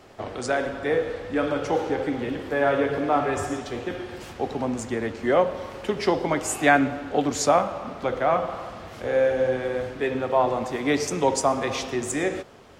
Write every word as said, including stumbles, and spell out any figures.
Özellikle yanına çok yakın gelip veya yakından resmini çekip okumanız gerekiyor. Türkçe okumak isteyen olursa mutlaka e, benimle bağlantıya geçsin. doksan beş tezi.